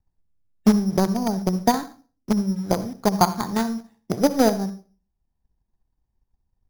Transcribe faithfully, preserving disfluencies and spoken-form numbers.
Ừ, đúng rồi, chính xác. Ừ, đúng, cũng có khả năng những cái người mà